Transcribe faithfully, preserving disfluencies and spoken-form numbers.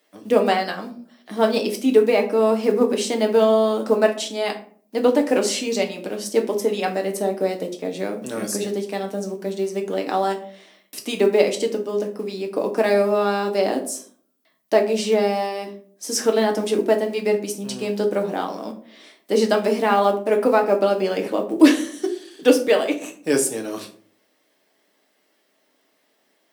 doména. Hlavně i v té době jako hip-hop ještě nebyl komerčně, nebyl tak rozšířený prostě po celé Americe, jako je teďka, že jo? No, jakože teďka na ten zvuk každý zvyklý, ale v té době ještě to byl takový jako okrajová věc. Takže se shodli na tom, že úplně ten výběr písničky hmm. jim to prohrál, no. Takže tam vyhrála rocková kapela bílejch chlapů. Dospělých. Jasně, no.